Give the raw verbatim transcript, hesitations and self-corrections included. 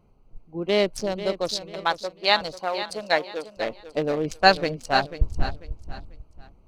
Gure etxe ondoko zinematokian ezagutzen gaituzte, edo biztaz behintzat.